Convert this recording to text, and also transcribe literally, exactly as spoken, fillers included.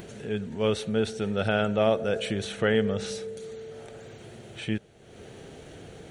It was missed in the handout that she's famous. She's